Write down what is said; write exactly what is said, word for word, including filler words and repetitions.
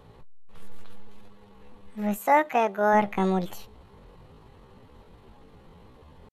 Высокая горка мультик.